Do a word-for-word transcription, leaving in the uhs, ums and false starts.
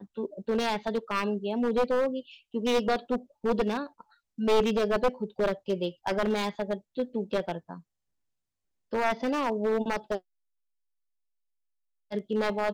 तू तूने ऐसा जो काम किया मुझे तो होगी, क्योंकि एक बार तू खुद ना मेरी जगह पे खुद को रख के देख, अगर मैं ऐसा करती तो तू क्या करता। तो ऐसे ना वो मत कर कि मैं बहुत